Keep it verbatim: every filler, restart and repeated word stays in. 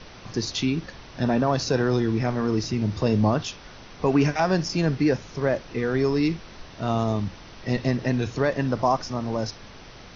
Cheek, and I know I said earlier we haven't really seen him play much, but we haven't seen him be a threat aerially, um, and, and, and a threat in the box nonetheless.